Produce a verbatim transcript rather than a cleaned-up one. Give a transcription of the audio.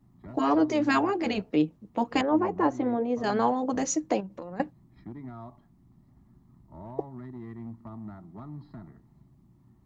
quando tiver uma gripe, porque não vai estar se imunizando ao longo desse tempo, né?